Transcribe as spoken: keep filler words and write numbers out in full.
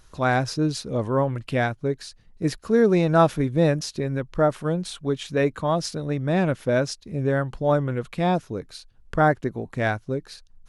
classes of Roman Catholics is clearly enough evinced in the preference which they constantly manifest in their employment of Catholics, practical Catholics,